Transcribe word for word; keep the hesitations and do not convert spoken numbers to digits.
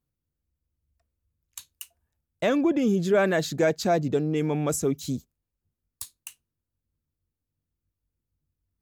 ‘Yan gudun hijira na shiga Chadi don neman masauki.